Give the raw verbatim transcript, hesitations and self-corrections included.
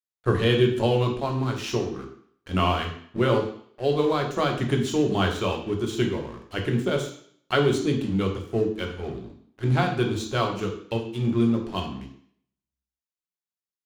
Her head had fallen upon my shoulder, and I, well, although I tried to console myself with a cigar, I confess I was thinking of the folk at home, and had the nostalgia of England upon me.